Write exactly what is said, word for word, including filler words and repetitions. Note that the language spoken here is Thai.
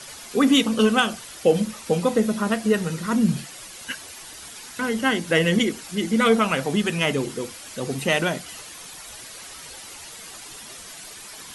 อุ้ยพี่บังเอิญมากผมผมก็เป็นสภานักเรียนเหมือนกันใช่ใช่ไหนไหนพี่พี่พี่เล่าให้ฟังหน่อยของพี่เป็นไงเดี๋ยวเดี๋ยวเดี๋ยวผมแชร์ด้วย